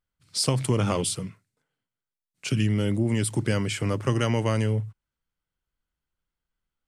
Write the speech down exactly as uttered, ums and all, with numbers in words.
software house'em. Czyli my głównie skupiamy się na programowaniu,